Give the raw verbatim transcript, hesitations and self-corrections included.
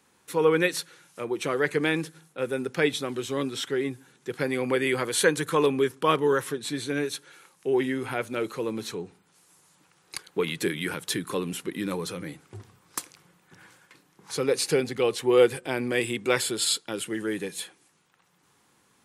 following it, uh, which I recommend, uh, then the page numbers are on the screen, depending on whether you have a centre column with Bible references in it or you have no column at all. Well, you do. You have two columns, but you know what I mean. So let's turn to God's word, and may he bless us as we read it.